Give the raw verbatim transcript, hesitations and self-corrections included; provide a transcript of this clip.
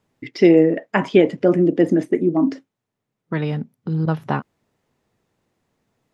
to adhere to building the business that you want. Brilliant. Love that.